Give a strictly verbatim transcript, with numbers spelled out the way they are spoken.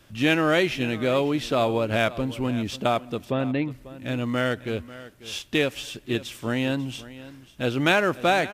Generation ago, we saw what happens when you stop the funding and America stiffs its friends. As a matter of fact,